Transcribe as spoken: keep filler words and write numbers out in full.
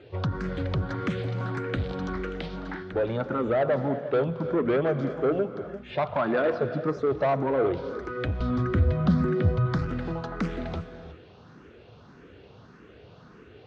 Bolinha atrasada, voltando pro problema de como chacoalhar isso aqui para soltar a bola oito.